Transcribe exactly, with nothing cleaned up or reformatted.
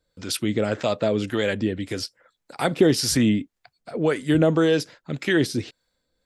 this week. And I thought that was a great idea because I'm curious to see what your number is. I'm curious to